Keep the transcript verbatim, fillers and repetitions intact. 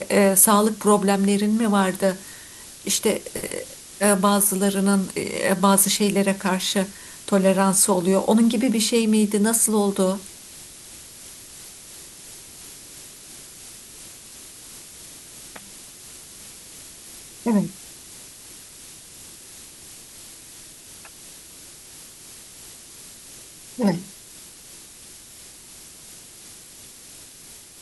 e, sağlık problemlerin mi vardı? İşte e, e, bazılarının e, bazı şeylere karşı toleransı oluyor. Onun gibi bir şey miydi? Nasıl oldu? Evet. Evet.